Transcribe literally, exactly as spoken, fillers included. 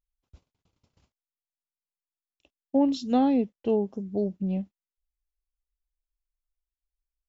Он знает толк в бубне.